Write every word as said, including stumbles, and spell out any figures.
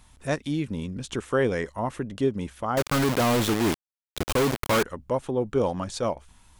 That evening, Mister Fraley offered to give me five hundred dollars a week to play the part of Buffalo Bill myself.